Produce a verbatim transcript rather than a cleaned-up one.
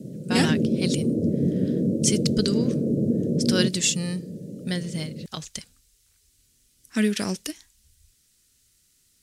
Hver ja. dag, hele tiden. Sitter på do, står i dusjen, mediterer alltid. Har du gjort det alltid?